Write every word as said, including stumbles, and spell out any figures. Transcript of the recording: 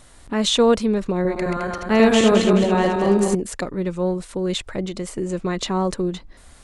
I assured him of my regard. I assured him that I had long since got rid of all the foolish prejudices of my childhood.